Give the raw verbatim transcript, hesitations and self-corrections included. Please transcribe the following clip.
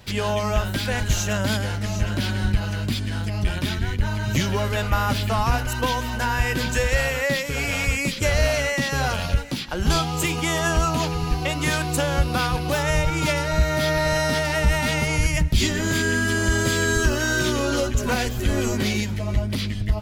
Your affection, you were in my thoughts both night and day. Yeah, I looked to you and you turned my way. Yeah. You looked right through me.